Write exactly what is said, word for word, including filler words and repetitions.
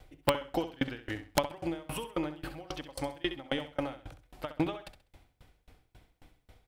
код редекторинг. Подробные обзоры на них можете посмотреть на моем канале. Так, ну давайте